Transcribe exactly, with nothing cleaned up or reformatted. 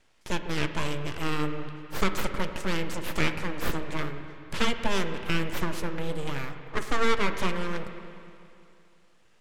kidnapping, and subsequent claims of Stockholm Syndrome, type in on social media. What's the word, General?